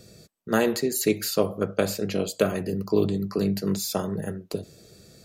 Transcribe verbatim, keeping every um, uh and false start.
Ninety-six of the passengers died, including Clinton's son and